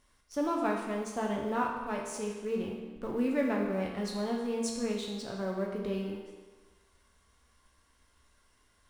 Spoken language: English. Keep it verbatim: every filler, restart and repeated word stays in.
Some of our friends thought it not quite safe reading, but we remember it as one of the inspirations of our workaday youth.